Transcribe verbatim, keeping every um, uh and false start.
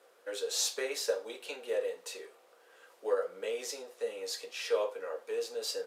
There's a space that we can get into where amazing things can show up in our business and